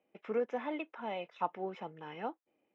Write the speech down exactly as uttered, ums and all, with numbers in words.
부르즈 할리파에 가 보셨나요?